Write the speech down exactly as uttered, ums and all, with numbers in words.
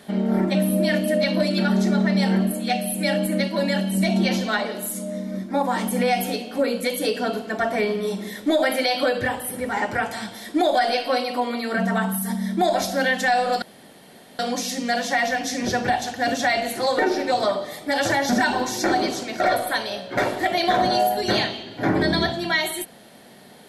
Як смерть, від якої немагчыма памерці, як смерть, від якої мертвяки жываюць. Мова, дзеля якой дзяцей кладуць на патэльні. Мова, дзеля якой брат забівае брата. Мова, ад якой нікому не ўратавацца. Мова, што нараджае ўрода мужчын, наражае жанчын, жабрачак, наражае безгаловых жывёлаў, наражае жабаў з чалавечымі халасамі. Гэтай мовы не існуе. Яна нават не мае сістэмы.